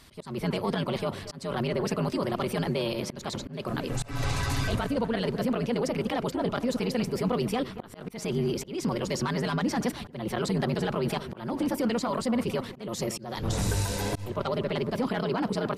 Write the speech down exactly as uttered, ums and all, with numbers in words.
San Vicente, otra en el Colegio Sancho Ramírez de Huesca con motivo de la aparición de sendos casos de coronavirus. El Partido Popular en la Diputación Provincial de Huesca critica la postura del Partido Socialista en la institución provincial por hacer seguidismo de los desmanes de Lambar y Sánchez y penalizar a los ayuntamientos de la provincia por la no utilización de los ahorros en beneficio de los ciudadanos. El portavoz del P P en la Diputación, Gerardo Oliván, ha acusado al Partido